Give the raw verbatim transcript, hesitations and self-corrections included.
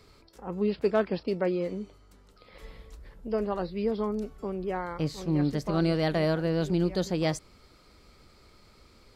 Vull explicar el que estic veient. Doncs a les vies on, on hi ha... Es on un testimonio de alrededor de dos minutos. Ella